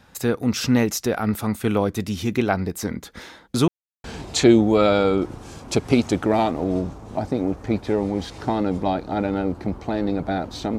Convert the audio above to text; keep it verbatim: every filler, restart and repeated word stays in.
und schnellste Anfang für Leute, die hier gelandet sind. So to uh, to Peter Grant, or I think it was Peter, was kind of like, I don't know, complaining about some